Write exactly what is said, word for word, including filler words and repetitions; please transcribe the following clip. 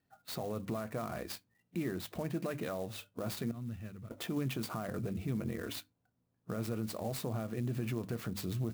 Solid black eyes, ears pointed like elves, resting on the head about two inches higher than human ears. Residents also have individual differences with